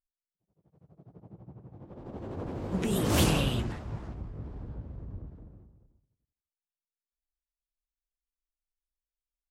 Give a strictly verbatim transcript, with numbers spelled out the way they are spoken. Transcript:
Became.